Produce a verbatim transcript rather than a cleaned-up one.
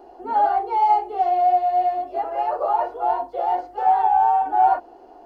На небе, где прихож хлопчишка,